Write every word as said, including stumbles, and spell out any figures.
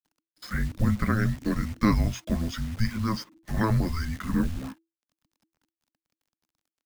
se encuentran emparentados con los indígenas Ramada y Grawá.